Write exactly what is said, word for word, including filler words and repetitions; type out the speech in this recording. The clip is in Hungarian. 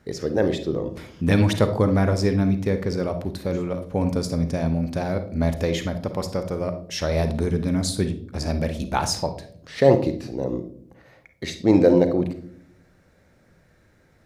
Ész, vagy nem is tudom. De most akkor már azért nem ítélkezel apud felül pont azt, amit elmondtál, mert te is megtapasztaltad a saját bőrödön azt, hogy az ember hibázhat? Senkit nem. És mindennek úgy